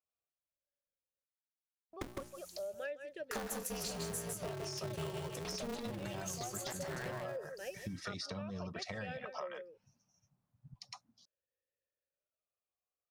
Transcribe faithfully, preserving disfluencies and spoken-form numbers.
He faced only a libertarian opponent.